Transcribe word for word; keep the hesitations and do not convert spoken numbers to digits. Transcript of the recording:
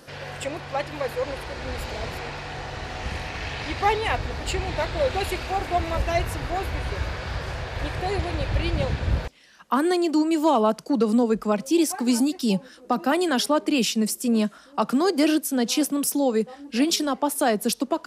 Почему-то платим в Озерновскую администрацию. Непонятно, почему такое. До сих пор дом мотается в воздухе. Никто его не принял. Анна недоумевала, откуда в новой квартире сквозняки, пока не нашла трещины в стене. Окно держится на честном слове. Женщина опасается, что пока